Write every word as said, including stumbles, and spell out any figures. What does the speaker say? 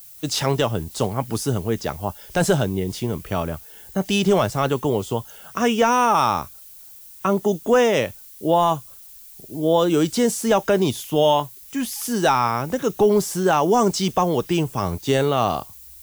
就腔调很重，他不是很会讲话，但是很年轻很漂亮。那第一天晚上他就跟我说，哎呀安姑贵，我我有一件事要跟你说，就是啊那个公司啊忘记帮我订房间了。